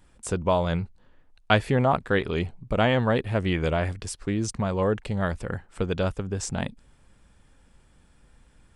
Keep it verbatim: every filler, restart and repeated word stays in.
said Balin. I fear not greatly, but I am right heavy that I have displeased my lord King Arthur for the death of this knight.